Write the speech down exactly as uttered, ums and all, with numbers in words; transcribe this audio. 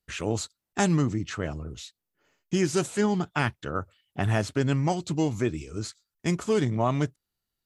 commercials, and movie trailers. He is a film actor and has been in multiple videos, including one with